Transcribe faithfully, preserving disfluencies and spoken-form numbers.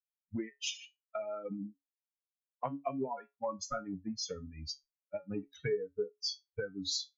which, um, unlike my understanding of these ceremonies, uh, made it clear that there was